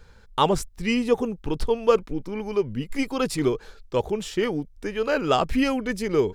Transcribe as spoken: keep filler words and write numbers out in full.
আমার স্ত্রী যখন প্রথমবার পুতুলগুলো বিক্রি করেছিল তখন সে উত্তেজনায় লাফিয়ে উঠেছিল।